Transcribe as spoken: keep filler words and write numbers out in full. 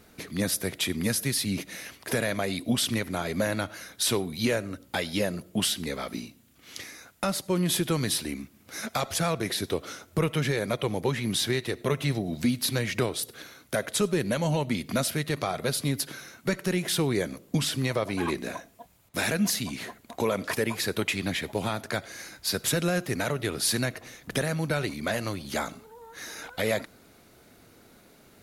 městech či městysích, které mají úsměvná jména, jsou jen a jen usměvaví. Aspoň si to myslím. A přál bych si to, protože je na tom božím světě protivů víc než dost. Tak co by nemohlo být na světě pár vesnic, ve kterých jsou jen usměvaví lidé? V Hrncích, kolem kterých se točí naše pohádka, se před léty narodil synek, kterému dali jméno Jan. A jak